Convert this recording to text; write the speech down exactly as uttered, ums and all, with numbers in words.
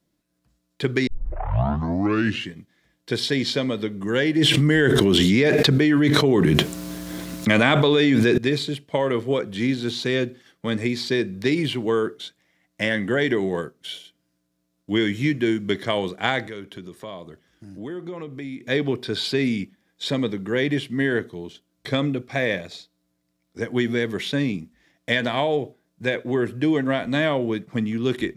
to be generation to see some of the greatest miracles yet to be recorded. And I believe that this is part of what Jesus said when he said, these works and greater works will you do because I go to the Father. Hmm. We're going to be able to see some of the greatest miracles come to pass that we've ever seen. And all that we're doing right now, with, when you look at